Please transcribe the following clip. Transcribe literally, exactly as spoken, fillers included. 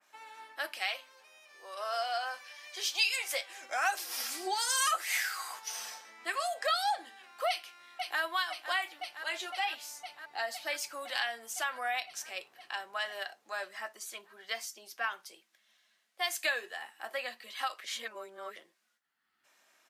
Okay. Whoa. Just use it. Whoa. They're all gone. Quick. Uh, where, where, where's your base? Uh, it's a place called um, the Samurai X Cape, um, where, the, where we have this thing called the Destiny's Bounty. Let's go there. I think I could help you more in Northern.